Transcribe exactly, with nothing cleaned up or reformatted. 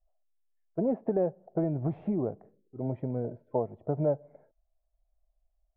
To nie jest tyle pewien wysiłek, który musimy stworzyć, pewne